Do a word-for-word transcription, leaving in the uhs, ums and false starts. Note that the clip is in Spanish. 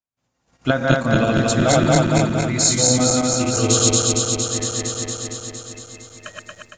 Planta con el rizoma.